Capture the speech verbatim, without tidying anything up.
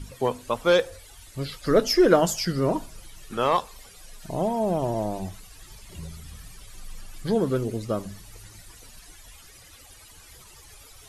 Point, parfait. Je peux la tuer là, hein, si tu veux. Hein. Non. Oh. Bonjour ma bonne grosse dame.